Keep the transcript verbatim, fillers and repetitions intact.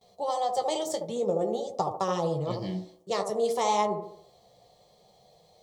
กลัวเราจะไม่รู้สึกดีเหมือนวันนี้ต่อไปเนาะอยากจะมีแฟน